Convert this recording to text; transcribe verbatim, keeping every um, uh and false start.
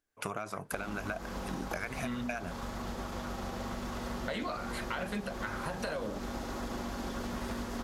ورزع والكلام ده، لا الاغاني حلوه فعلا. ايوه عارف انت، حتى لو